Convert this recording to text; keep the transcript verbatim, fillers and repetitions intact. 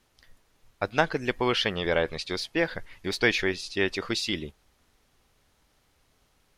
Однако для повышения вероятности успеха и устойчивости этих усилий